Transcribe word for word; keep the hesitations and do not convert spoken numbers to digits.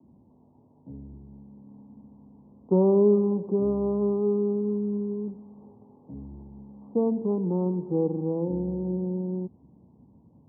Gay, gay, sentimental rain.